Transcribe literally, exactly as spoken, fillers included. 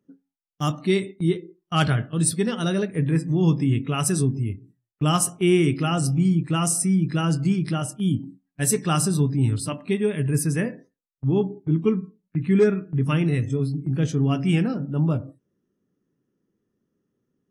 आपके ये आठ आठ, और इसके ना अलग अलग एड्रेस वो होती है, क्लासेस होती है, क्लास ए, class B, class C, class D, class ई, ऐसे क्लासेस होती हैं। और सबके जो एड्रेसेस है वो बिल्कुल पिक्यूलियर डिफाइन है, जो इनका शुरुआती है ना नंबर,